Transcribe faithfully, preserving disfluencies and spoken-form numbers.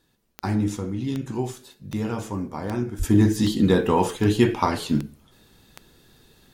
Eine Familiengruft derer von Bayern befindet sich in der Dorfkirche Parchen.